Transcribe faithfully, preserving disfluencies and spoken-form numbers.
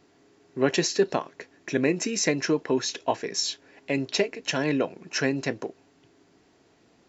Rochester Park, Clementi Central Post Office and Chek Chai Long Chuen Temple